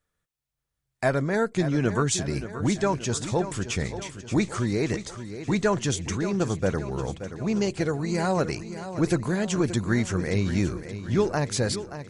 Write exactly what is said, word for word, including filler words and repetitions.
At American At University, American University, we don't just we hope don't for just change, hope for change. We create it. We, create we don't just we dream don't of a better world, we make it a reality. With a graduate degree from A U, you'll access